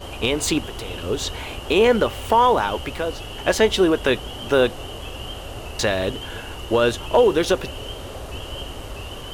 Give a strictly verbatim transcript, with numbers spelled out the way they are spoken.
and seed potatoes, and the fallout, because essentially what the the said was, oh, there's a